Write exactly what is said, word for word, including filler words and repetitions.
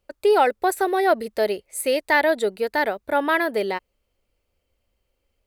ଅତି ଅଳ୍ପ ସମୟ ଭିତରେ, ସେ ତା'ର ଯୋଗ୍ୟତାର ପ୍ରମାଣ ଦେଲା ।